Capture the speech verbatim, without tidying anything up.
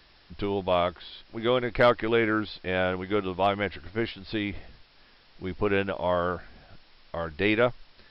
toolbox. We go into calculators and we go to the volumetric efficiency. We put in our our data.